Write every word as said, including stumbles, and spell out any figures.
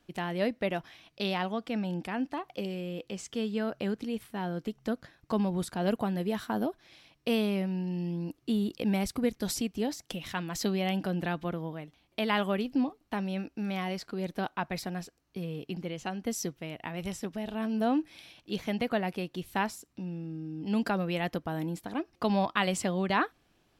invitada de hoy, pero eh, algo que me encanta eh, es que yo he utilizado TikTok como buscador cuando he viajado eh, y me ha descubierto sitios que jamás hubiera encontrado por Google. El algoritmo también me ha descubierto a personas eh, interesantes, super, a veces súper random, y gente con la que quizás mmm, nunca me hubiera topado en Instagram, como Ale Segura.